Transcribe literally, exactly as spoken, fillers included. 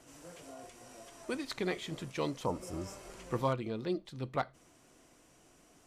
With its connection to John Thompson's, providing a link to the Black